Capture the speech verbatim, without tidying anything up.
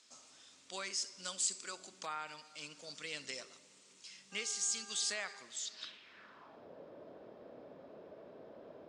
pois não se preocuparam em compreendê-la. Nesses cinco séculos,